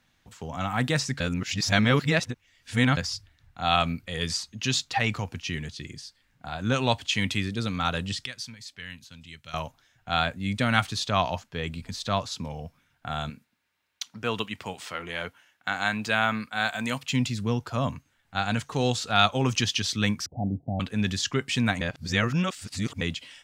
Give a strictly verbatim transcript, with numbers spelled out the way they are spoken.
And I guess the um, is just take opportunities, uh, little opportunities. It doesn't matter. Just get some experience under your belt. Uh, you don't have to start off big. You can start small, um, build up your portfolio, and um, uh, and the opportunities will come. Uh, and of course, uh, all of Just Just links can be found in the description. That page.